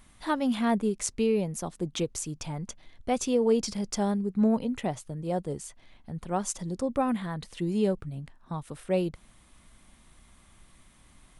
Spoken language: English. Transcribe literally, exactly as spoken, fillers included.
Having had the experience of the gypsy tent, Betty awaited her turn with more interest than the others, and thrust her little brown hand through the opening, half afraid.